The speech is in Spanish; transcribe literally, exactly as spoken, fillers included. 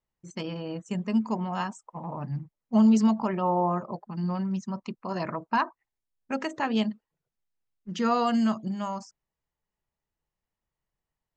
se sienten cómodas con un mismo color o con un mismo tipo de ropa, creo que está bien. Yo no, no